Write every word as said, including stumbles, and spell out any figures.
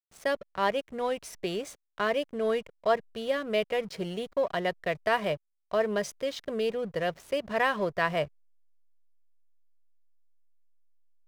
सब arachnoid space arachnoid और पिया मेटर झिल्ली को अलग करता है और मस्तिष्कमेरु द्रव से भरा होता है।